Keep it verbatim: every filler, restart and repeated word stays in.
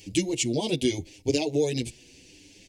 Do what you want to do without worrying if